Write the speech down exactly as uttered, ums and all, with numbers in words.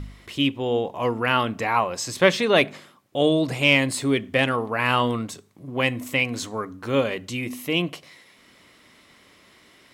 people around Dallas, especially like old hands who had been around when things were good. Do you think